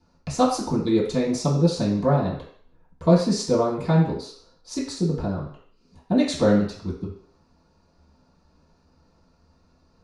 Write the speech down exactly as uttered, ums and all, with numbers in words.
I subsequently obtained some of the same brand, prices still on candles, six to the pound, and experimented with them.